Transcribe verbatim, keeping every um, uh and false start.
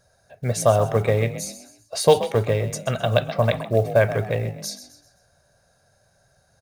missile brigades, assault brigades and electronic warfare brigades.